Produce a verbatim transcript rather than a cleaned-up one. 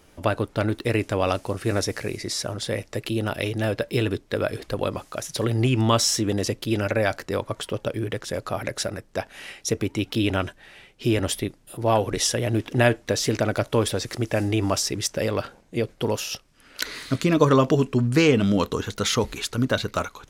vaikuttaa nyt eri tavalla kuin finanssikriisissä on se, että Kiina ei näytä elvyttävää yhtä voimakkaasti. Se oli niin massiivinen se Kiinan reaktio kaksituhattayhdeksän ja kahdeksan, että se piti Kiinan hienosti vauhdissa ja nyt näyttää siltä ainakaan toistaiseksi mitään niin massiivista ei ole, ei ole tulossa. No Kiinan kohdalla on puhuttu V-muotoisesta shokista. Mitä se tarkoittaa?